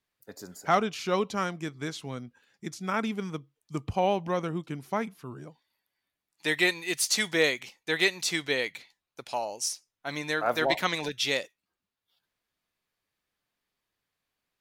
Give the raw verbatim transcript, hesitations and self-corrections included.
It's insane. How did Showtime get this one? It's not even the, the Paul brother who can fight for real. They're getting, it's too big. They're getting too big, the Pauls. I mean, they're I've they're wa- becoming legit.